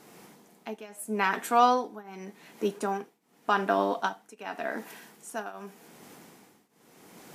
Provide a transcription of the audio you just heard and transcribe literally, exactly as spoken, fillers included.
I guess, natural when they don't bundle up together. So